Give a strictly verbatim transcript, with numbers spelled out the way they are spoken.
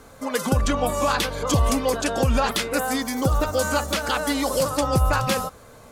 اون گرگ مفت جا تو نوک قلت رسیدی نقطه قدرت قوی و خرسم مستقل